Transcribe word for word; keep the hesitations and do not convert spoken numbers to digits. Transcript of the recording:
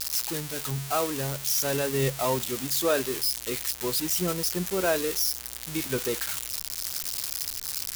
Cuenta con aula, sala de audiovisuales, exposiciones temporales, biblioteca.